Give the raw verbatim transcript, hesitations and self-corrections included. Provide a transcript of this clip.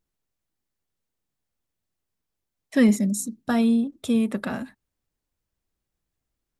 そうですよね。失敗系とか、